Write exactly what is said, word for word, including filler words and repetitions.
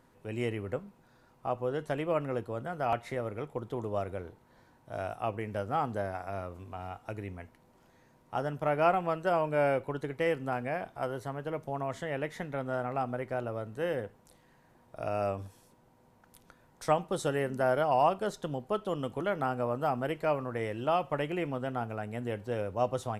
வெளியேறிவிடும். அப்போது தலிபான்களுக்கு வந்து அந்த ஆட்சியை அவர்கள் கொடுத்து விடுவார்கள் அப்படின்றது தான் அந்த அக்ரிமெண்ட். அதன் பிரகாரம் வந்து அவங்க கொடுத்துக்கிட்டே இருந்தாங்க. அது சமயத்தில் போன வருஷம் எலெக்ஷன் இருந்ததுனால அமெரிக்காவில் வந்து ட்ரம்ப் சொல்லியிருந்தார், ஆகஸ்ட் முப்பத்தொன்றுக்குள்ளே நாங்கள் வந்து அமெரிக்காவினுடைய எல்லா படைகளையும் வந்து நாங்கள் அங்கேருந்து எடுத்து வாபஸ் வாங்கி